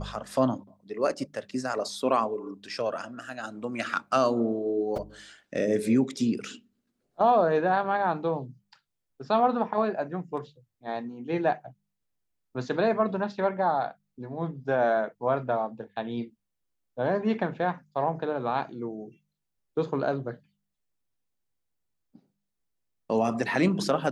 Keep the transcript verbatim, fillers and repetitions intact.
بحرفنة. دلوقتي التركيز على السرعة والانتشار أهم حاجة عندهم، يحققوا آه، فيو كتير. اه ده اهم حاجه عندهم. بس انا برضه بحاول اديهم فرصه، يعني ليه لا؟ بس بلاقي برضه نفسي برجع لمود آه، وردة وعبد الحليم. الأغاني دي كان فيها احترام كده للعقل وتدخل قلبك. هو عبد الحليم بصراحة